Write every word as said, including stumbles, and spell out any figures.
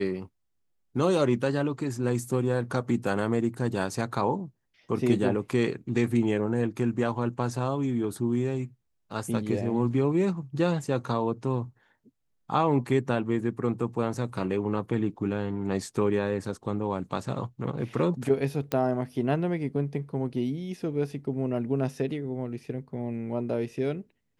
Sí. No, y ahorita ya lo que es la historia del Capitán América ya se acabó, Sí, porque ya pu- lo que definieron es que él viajó al pasado, vivió su vida y hasta y que se ya. volvió viejo, ya se acabó todo. Aunque tal vez de pronto puedan sacarle una película en una historia de esas cuando va al pasado, ¿no? De pronto. Yo eso estaba imaginándome que cuenten como que hizo, pero así como en alguna serie, como lo hicieron con WandaVision.